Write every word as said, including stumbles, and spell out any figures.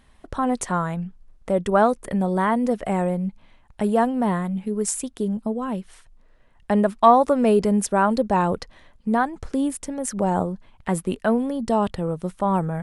Upon a time there dwelt in the land of Erin a young man who was seeking a wife, and of all the maidens round about none pleased him as well as the only daughter of a farmer